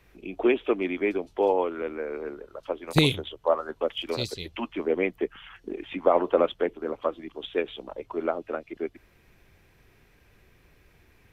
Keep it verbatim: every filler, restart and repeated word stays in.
In questo mi rivedo un po' l- l- la fase di non sì. possesso palla del Barcellona, sì, perché sì. tutti ovviamente eh, si valuta l'aspetto della fase di possesso, ma è quell'altra anche per